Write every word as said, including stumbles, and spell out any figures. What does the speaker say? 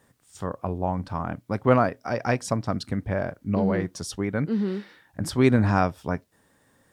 for a long time. Like when I, I, I sometimes compare Norway mm-hmm. to Sweden, mm-hmm. and Sweden have like